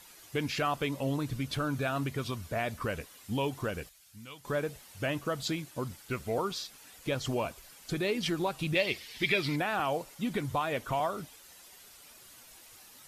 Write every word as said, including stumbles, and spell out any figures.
Been shopping only to be turned down because of bad credit, low credit, no credit, bankruptcy, or divorce? Guess what? Today's your lucky day, because now you can buy a car